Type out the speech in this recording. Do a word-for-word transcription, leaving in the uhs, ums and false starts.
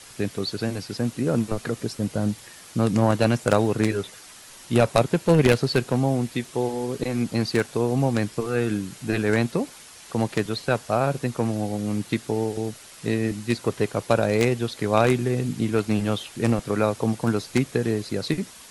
Entonces, en ese sentido, no creo que estén tan, no, no vayan a estar aburridos. Y aparte podrías hacer como un tipo en, en cierto momento del, del evento, como que ellos se aparten, como un tipo eh, discoteca para ellos, que bailen, y los niños en otro lado como con los títeres y así.